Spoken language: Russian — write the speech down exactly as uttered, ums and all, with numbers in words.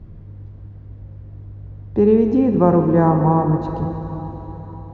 переведи два рубля мамочке